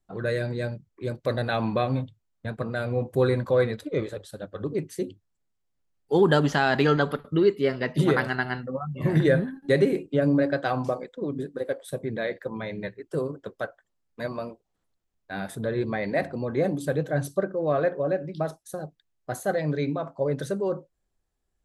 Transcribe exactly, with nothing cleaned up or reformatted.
Udah yang yang yang pernah nambang, yang pernah ngumpulin koin itu ya bisa bisa dapat duit sih. Oh, udah bisa real dapet duit ya, nggak cuma Iya, nangan-nangan doang ya. iya. Jadi yang mereka tambang itu mereka bisa pindahin ke mainnet itu tempat memang. Nah, sudah di mainnet kemudian bisa ditransfer ke wallet wallet di pasar pasar yang nerima koin tersebut.